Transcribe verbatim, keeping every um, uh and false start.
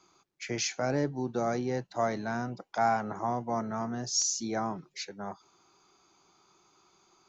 کشور بودایی تایلند قرنها با نام سیام شناخت